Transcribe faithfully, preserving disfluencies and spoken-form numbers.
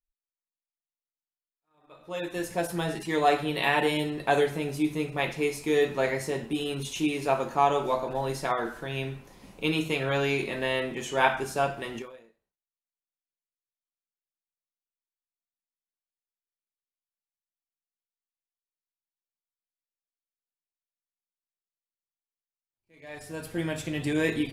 But play with this, customize it to your liking, add in other things you think might taste good. Like I said, beans, cheese, avocado, guacamole, sour cream, anything really, and then just wrap this up and enjoy it. Okay guys, so that's pretty much going to do it. You